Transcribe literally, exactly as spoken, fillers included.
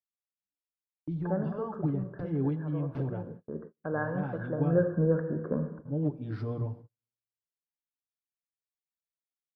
iyo nkangu yatewe n'imvura yarayigwa mu ijoro